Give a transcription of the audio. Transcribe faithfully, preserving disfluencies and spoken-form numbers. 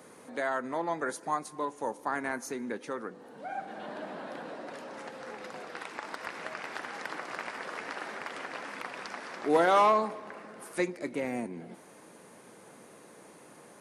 They are no longer responsible for financing the children. Well, think again.